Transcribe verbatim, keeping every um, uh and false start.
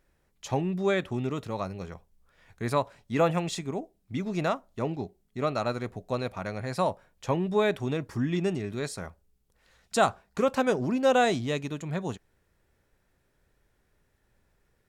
정부의 돈으로 들어가는 거죠. 그래서 이런 형식으로 미국이나 영국 이런 나라들의 복권을 발행을 해서 정부의 돈을 불리는 일도 했어요. 자, 그렇다면 우리나라의 이야기도 좀 해보죠.